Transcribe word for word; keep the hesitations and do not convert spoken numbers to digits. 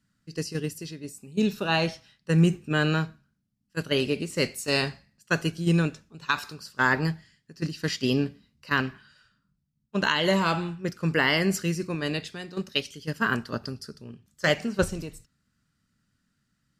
durch das juristische Wissen hilfreich, damit man Verträge, Gesetze, Strategien und, und Haftungsfragen natürlich verstehen kann. Und alle haben mit Compliance, Risikomanagement und rechtlicher Verantwortung zu tun. Zweitens, was sind jetzt